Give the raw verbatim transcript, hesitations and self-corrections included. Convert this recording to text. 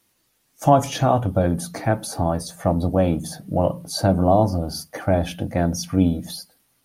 Five charter boats capsized from the waves, while several others crashed against reefs.